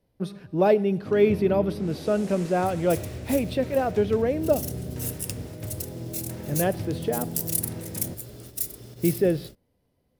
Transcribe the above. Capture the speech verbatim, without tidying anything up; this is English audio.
lightning crazy, and all of a sudden the sun comes out, and you're like, hey, check it out, there's a rainbow. And that's this chapter. He says,